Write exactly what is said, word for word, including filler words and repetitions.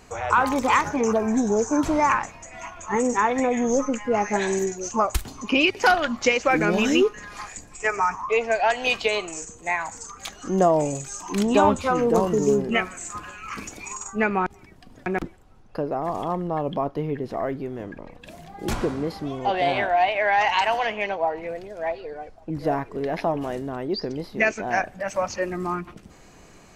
I was just asking, but you listen to that? I didn't, I didn't know you listened to that kind of music. Well, can you tell J Spark to unmute me? Never mind. J Spark, unmute Jaden now. No. You don't tell me what to do. Never, never mind. No. Cause I, I'm not about to hear this argument, bro. You could miss me with okay, that. you're right, you're right. I don't want to hear no arguing. You're right, you're right. Exactly. That's all I'm like, nah, you could miss me that's with what, that. that. That's what I said, never mind.